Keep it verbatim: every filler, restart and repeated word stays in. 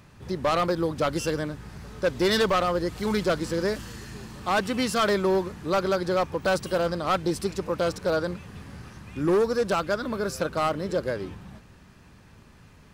बारह बजे लोग जागी सकते हैं तो दिन के बारह बजे क्यों नहीं जागी सकते। अज भी साढ़े लोग अलग अलग जगह प्रोटेस्ट करा देन, हर डिस्ट्रिक्ट च प्रोटेस्ट करा देन, लोग तो जागा देन मगर सरकार नहीं जागा दी।